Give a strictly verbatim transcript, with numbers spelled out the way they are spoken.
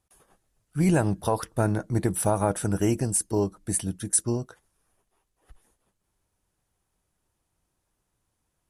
Wie lang braucht man mit dem Fahrrad von Regensburg bis Ludwigsburg?